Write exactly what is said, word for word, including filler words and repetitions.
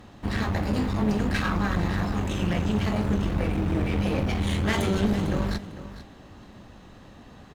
ค่ะ แต่ก็ยังพอมีลูกค้ามานะคะคุณอิง และยิ่งถ้าได้คุณอิงไปรีวิวในเพจเนี่ย น่าจะยิ่งมีลูก